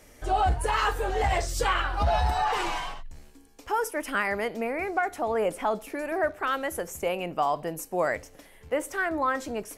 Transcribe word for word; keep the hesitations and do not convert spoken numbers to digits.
Post-retirement, Marion Bartoli has held true to her promise of staying involved in sport. This time launching